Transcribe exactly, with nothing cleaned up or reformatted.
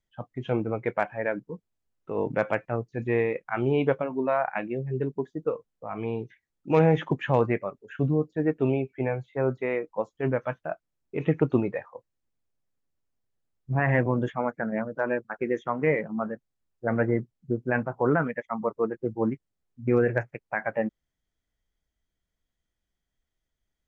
সবকিছু আমি তোমাকে পাঠায় রাখবো। তো ব্যাপারটা হচ্ছে যে আমি এই ব্যাপারগুলা আগেও হ্যান্ডেল করছি, তো তো আমি মনে হয় খুব সহজেই পারবো। শুধু হচ্ছে যে তুমি ফিনান্সিয়াল যে কস্টের ব্যাপারটা, এটা একটু তুমি দেখো। হ্যাঁ হ্যাঁ বন্ধু, সমস্যা নেই। আমি তাহলে বাকিদের সঙ্গে আমাদের যে আমরা যে প্ল্যানটা করলাম এটা সম্পর্কে ওদেরকে বলি, দিয়ে ওদের কাছ থেকে টাকাটা